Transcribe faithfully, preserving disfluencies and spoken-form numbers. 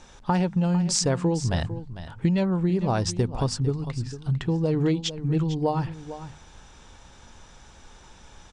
I have known several men who never realized their possibilities until they reached middle life.